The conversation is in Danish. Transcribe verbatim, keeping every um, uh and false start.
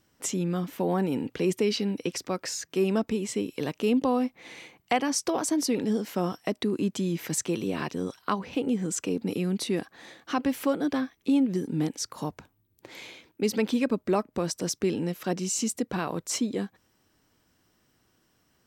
timer foran en PlayStation, Xbox, Gamer-P C eller Gameboy, er der stor sandsynlighed for, at du i de forskelligartede afhængighedsskabende eventyr har befundet dig i en hvid mands krop. Hvis man kigger på blockbuster-spillene fra de sidste par årtier,